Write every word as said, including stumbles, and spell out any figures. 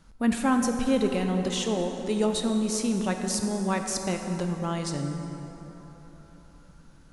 When Franz appeared again on the shore, the yacht only seemed like a small white speck on the horizon.